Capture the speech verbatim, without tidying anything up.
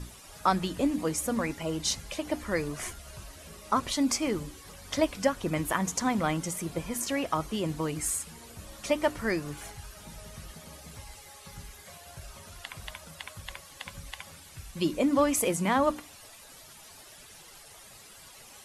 On the invoice summary page, click Approve. Option two. Click Documents and Timeline to see the history of the invoice. Click Approve. The invoice is now approved.